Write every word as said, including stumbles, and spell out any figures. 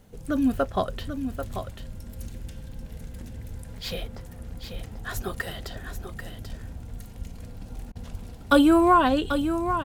Them with a pod. Them with a pod. Shit. Shit. That's not good. That's not good. Are you alright? Are you alright?